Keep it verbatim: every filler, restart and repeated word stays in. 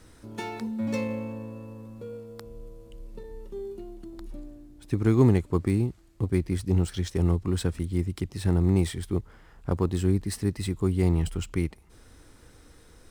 Στην προηγούμενη εκπομπή, ο ποιητής Δίνος Χριστιανόπουλος αφηγήθηκε τις αναμνήσεις του από τη ζωή της τρίτης οικογένειας στο σπίτι.